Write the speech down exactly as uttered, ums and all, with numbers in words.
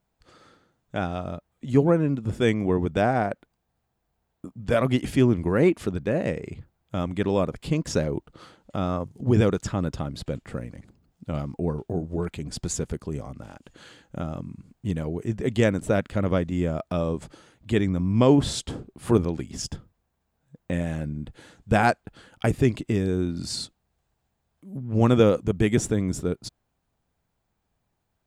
uh, you'll run into the thing where with that, that'll get you feeling great for the day, um, get a lot of the kinks out uh, without a ton of time spent training um, or or working specifically on that. Um, you know, it, again, it's that kind of idea of getting the most for the least. And that, I think, is one of the, the biggest things that